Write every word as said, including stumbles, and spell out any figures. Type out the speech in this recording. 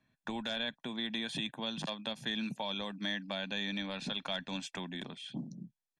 Two direct-to-video sequels of the film followed, made by the Universal Cartoon Studios.